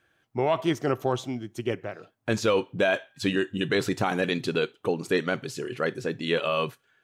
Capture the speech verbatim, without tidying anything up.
Milwaukee is going to force them to, to get better. And so that, so you're you're basically tying that into the Golden State Memphis series, right? This idea of